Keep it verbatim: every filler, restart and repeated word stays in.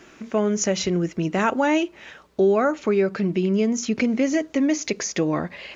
phone session with me that way, or for your convenience, you can visit the Mystic Store